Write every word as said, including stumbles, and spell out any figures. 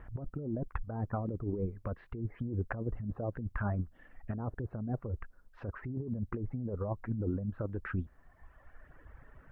Butler leapt back out of the way, but Stacy recovered himself in time, and after some effort, succeeded in placing the rock in the limbs of the tree.